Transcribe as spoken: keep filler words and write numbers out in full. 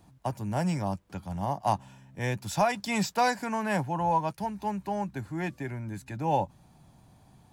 あと何があったかなあ、えっと、最近スタイフのね、フォロワーがトントントンって増えてるんですけど、